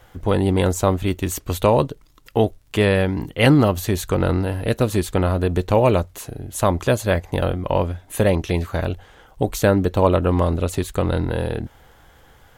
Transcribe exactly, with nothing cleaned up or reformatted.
på en gemensam fritidsbostad. Och eh, en av syskonen, ett av syskonen hade betalat samtliga räkningar av förenklingsskäl. Och sen betalade de andra syskonen eh,